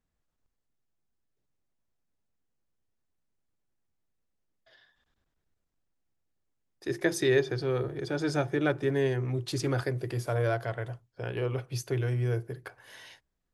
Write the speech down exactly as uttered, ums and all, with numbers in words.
Sí, es que así es, eso, esa sensación la tiene muchísima gente que sale de la carrera. O sea, yo lo he visto y lo he vivido de cerca.